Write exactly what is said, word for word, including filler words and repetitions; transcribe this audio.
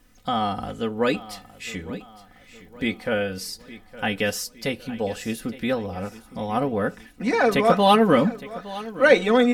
uh, the right shoe, because I guess taking both shoes would be a lot of a lot of work. Yeah, take up a lot of room. Take up a lot of room. Right. You only need